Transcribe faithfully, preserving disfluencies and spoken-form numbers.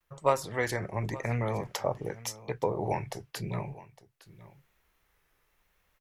What was written on the emerald tablet? The boy wanted to know.